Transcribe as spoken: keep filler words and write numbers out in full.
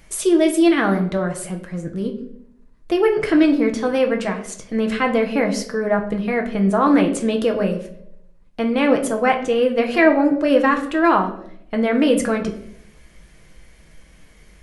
"See Lizzie and Ellen," Doris said presently. "They wouldn't come in here till they were dressed, and they've had their hair screwed up in hairpins all night to make it wave. And now it's a wet day, their hair won't wave after all, and their maid's going to